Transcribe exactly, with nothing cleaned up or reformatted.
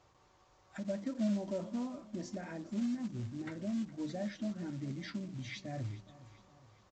البته اون موقع ها مثل الان نبود، مردم گذشت و همدلیشون بیشتر بود.